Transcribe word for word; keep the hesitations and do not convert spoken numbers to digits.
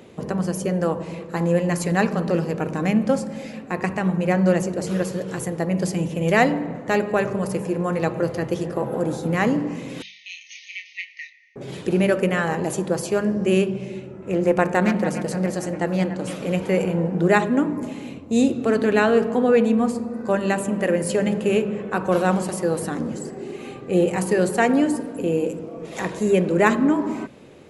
Lo estamos haciendo a nivel nacional con todos los departamentos. Acá estamos mirando la situación de los asentamientos en general, tal cual como se firmó en el acuerdo estratégico original. Primero que nada, la situación del departamento, la situación de los asentamientos en, este, en Durazno, y por otro lado es cómo venimos con las intervenciones que acordamos hace dos años. Eh, hace dos años, eh, aquí en Durazno,